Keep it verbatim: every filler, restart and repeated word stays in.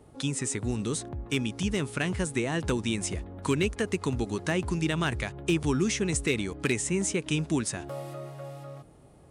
quince segundos, emitida en franjas de alta audiencia. Conéctate con Bogotá y Cundinamarca. Evolution Stereo, presencia que impulsa.